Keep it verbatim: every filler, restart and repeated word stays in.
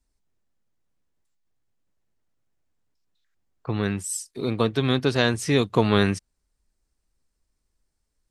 Como en, s- ¿en cuántos minutos han sido? Como en